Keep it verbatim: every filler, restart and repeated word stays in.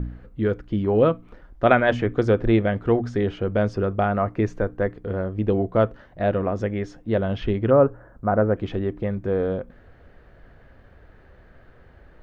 jött ki jól. Talán elsők között Ravencrox és benszülött bánnal készítettek videókat erről az egész jelenségről. Már ezek is egyébként